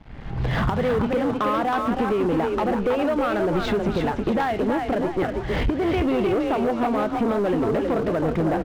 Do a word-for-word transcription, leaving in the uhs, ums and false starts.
അവരെ ഒരിക്കലും ആരാധിക്കുകയുമില്ല. അവർ ദൈവമാണെന്ന് വിശ്വസിക്കില്ല. ഇതായിരുന്നു പ്രതിജ്ഞ. ഇതിന്റെ വീഡിയോ സമൂഹ മാധ്യമങ്ങളിലൂടെ പുറത്തു വന്നിട്ടുണ്ട്.